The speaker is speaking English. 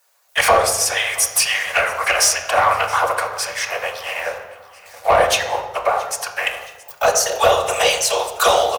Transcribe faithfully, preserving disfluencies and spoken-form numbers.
If I was to say to you, you know, we're going to sit down and have a conversation in a year, where do you want the band to be? I'd say, well, the main sort of goal